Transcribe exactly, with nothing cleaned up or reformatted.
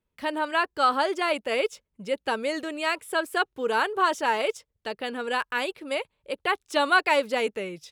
जखन हमरा कहल जाइत अछि जे तमिल दुनियाक सबसँ पुरान भाषा अछि तखन हमरा आँखिमे एकटा चमक आबि जाइत अछि।